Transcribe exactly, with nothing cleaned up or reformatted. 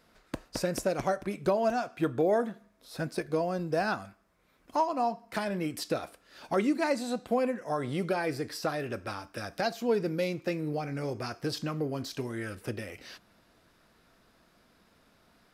Sense that heartbeat going up. You're bored? Sense it going down. All in all, kind of neat stuff. Are you guys disappointed or are you guys excited about that? That's really the main thing we want to know about this number one story of the day.